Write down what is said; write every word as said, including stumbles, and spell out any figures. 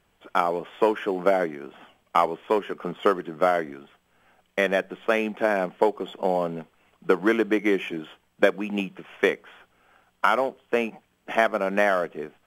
our social values, our social conservative values, and at the same time focus on the really big issues that we need to fix. I don't think having a narrative